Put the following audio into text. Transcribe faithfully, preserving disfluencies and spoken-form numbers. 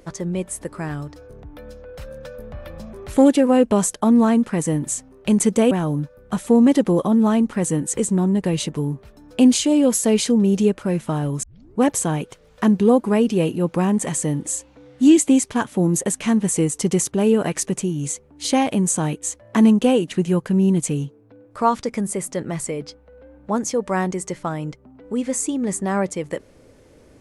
out amidst the crowd. Forge a robust online presence. In today's realm, a formidable online presence is non-negotiable. Ensure your social media profiles, website, and blog radiate your brand's essence. Use these platforms as canvases to display your expertise, share insights, and engage with your community. Craft a consistent message. Once your brand is defined, weave a seamless narrative that